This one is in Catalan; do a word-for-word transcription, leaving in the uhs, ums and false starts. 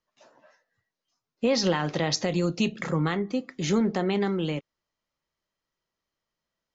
És l'altre estereotip romàntic juntament amb l'heroi.